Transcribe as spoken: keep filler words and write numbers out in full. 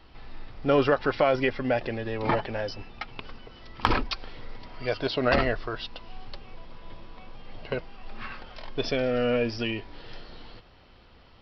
Knows Rockford Fosgate from back in the day will recognize them. We got this one right here first. Okay. This uh, is the